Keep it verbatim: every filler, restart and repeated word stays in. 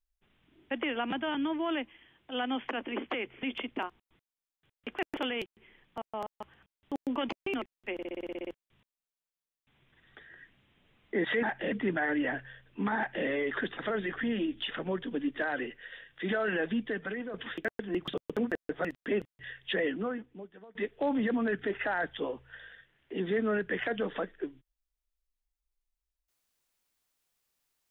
Per dire, la Madonna non vuole la nostra tristezza, felicità. E questo lei uh, un continuo per... Eh, senti Maria, ma eh, questa frase qui ci fa molto meditare. Figlioli, la vita è breve, approfittate di questo tempo per fare il bene. Cioè noi molte volte o viviamo nel peccato e vivendo nel peccato fa...